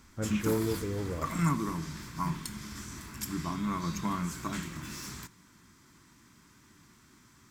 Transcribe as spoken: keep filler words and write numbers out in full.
I'm sure you'll be all right. 짱나더라고. 아, 우리 마누라가 좋아하는 스타일이다.